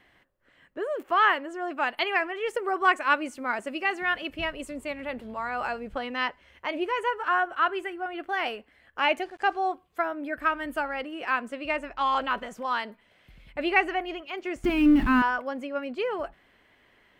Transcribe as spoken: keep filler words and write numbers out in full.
This is fun. This is really fun. Anyway, I'm going to do some Roblox obbies tomorrow. So if you guys are around eight p m Eastern Standard Time tomorrow, I will be playing that. And if you guys have um, obbies that you want me to play, I took a couple from your comments already. Um, so if you guys have, oh, not this one. If you guys have anything interesting, uh, ones that you want me to do,